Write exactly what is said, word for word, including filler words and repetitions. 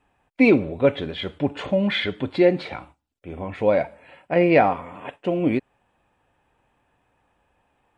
第五个指的是不充实、不坚强。比方说呀，哎呀，终于